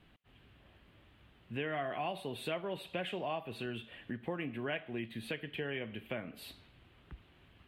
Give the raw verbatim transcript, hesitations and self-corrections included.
There are also several special officers reporting directly to Secretary of Defense.